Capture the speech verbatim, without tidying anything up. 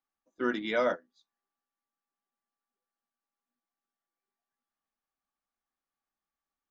thirty yards.